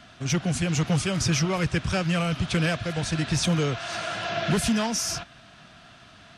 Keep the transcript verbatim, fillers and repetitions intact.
Je confirme, je confirme que ces joueurs étaient prêts à venir à l'Olympique Lyonnais. Après, bon, c'est des questions de, de finances.